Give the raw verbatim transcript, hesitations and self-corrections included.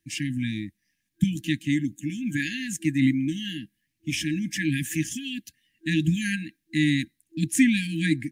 עכשיו לטורקיה כאילו כלום, ואז כדי למנוע הישנות של הפיכות, ארדואן אה, הוציא להורג